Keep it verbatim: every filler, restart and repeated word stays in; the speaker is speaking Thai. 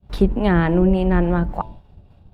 คิดงานนู่นนี่นั่นมากกว่า